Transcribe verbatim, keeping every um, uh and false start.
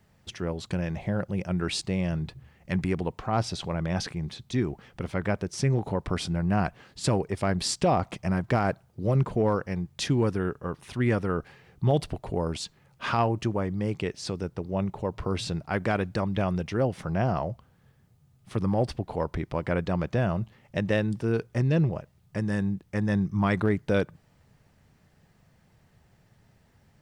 drill is going to inherently understand and be able to process what I'm asking them to do. But if I've got that single core person, they're not. So if I'm stuck and I've got one core and two other or three other multiple cores, how do I make it so that the one core person, I've got to dumb down the drill for now. For the multiple core people, I got to dumb it down, and then the and then what? And then and then migrate that